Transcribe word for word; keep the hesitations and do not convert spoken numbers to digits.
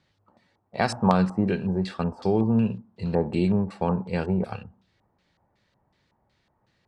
Erstmals siedelten sich Franzosen in der Gegend von Airy an.